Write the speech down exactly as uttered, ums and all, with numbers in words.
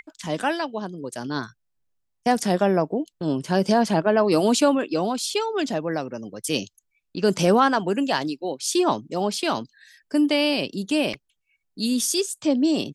잘 가려고 하는 거잖아. 대학 잘 가려고? 응, 자, 대학 잘 가려고 영어 시험을, 영어 시험을 잘 보려고 그러는 거지. 이건 대화나 뭐 이런 게 아니고 시험, 영어 시험. 근데 이게 이 시스템이